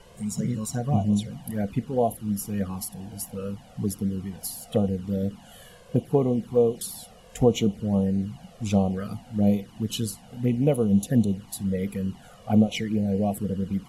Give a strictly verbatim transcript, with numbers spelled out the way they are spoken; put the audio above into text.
things like Hills Have Eyes. Mm-hmm. Right? Yeah, people often say Hostel was the was the movie that started the the quote unquote torture porn genre, right? Which is they'd never intended to make, and I'm not sure Eli Roth would ever be